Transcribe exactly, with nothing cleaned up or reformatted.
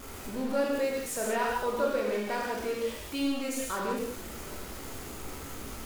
Google pay सगळ्या auto पेमेंटा खातीर तीन दीस आदीं